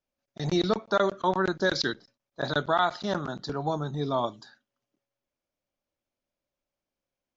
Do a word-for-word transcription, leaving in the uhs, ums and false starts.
And he looked out over the desert that had brought him and to the woman he loved.